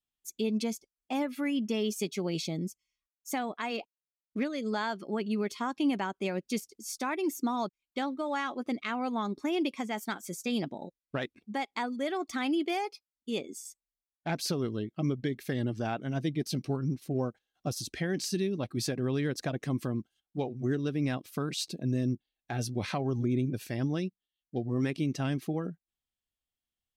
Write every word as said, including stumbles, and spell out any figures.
in just everyday situations. So I really love what you were talking about there with just starting small. Don't go out with an hour-long plan because that's not sustainable. Right. But a little tiny bit is. Absolutely. I'm a big fan of that. And I think it's important for us as parents to do. Like we said earlier, it's got to come from what we're living out first. And then as how we're leading the family, what we're making time for.